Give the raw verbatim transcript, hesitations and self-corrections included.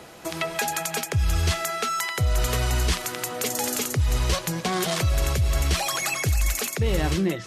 Be Ernest.